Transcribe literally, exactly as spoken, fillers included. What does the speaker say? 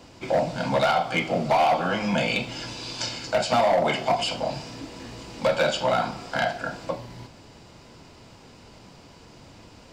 and without people bothering me. That's not always possible, but that's what I'm after.